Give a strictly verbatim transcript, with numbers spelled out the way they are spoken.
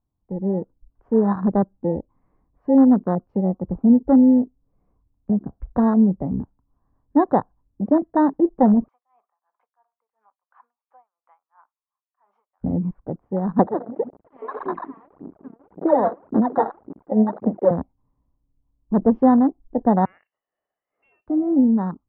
てるツヤ肌って、そういうのとは違ってて、本当になんかピカーンみたいな。なんか若干一歩間違えたらテカってるのと紙一重みたいな感じじゃないですか、ツヤ肌って。でも、なんか、なくて、私はね、だから、みんな